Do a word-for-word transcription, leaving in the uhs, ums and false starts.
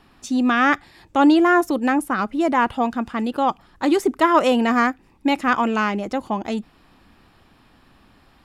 ชีม้าตอนนี้ล่าสุดนางสาวพิยดาทองคำพันธ์นี่ก็อายุสิบเก้าเองนะคะแม่ค้าออนไลน์เนี่ยเจ้าของไอ